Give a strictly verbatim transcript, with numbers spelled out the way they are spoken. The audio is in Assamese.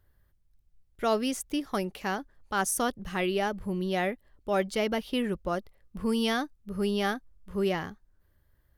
প্ৰৱিষ্টি সংখ্যা পাঁচত ভাৰিয়া ভূমিয়াৰ পৰ্যায়বাসীৰ ৰূপত ভূঞা ভূইঞা ভূয়া।